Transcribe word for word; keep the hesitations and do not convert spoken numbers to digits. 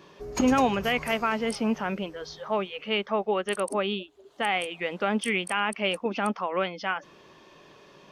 平常我们在开发一些新产品的时候，也可以透过这个会议，在远端距离，大家可以互相讨论一下。